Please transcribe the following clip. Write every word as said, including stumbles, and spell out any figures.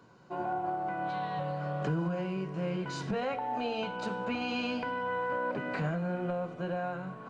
The way they expect me to be, the kind of love that I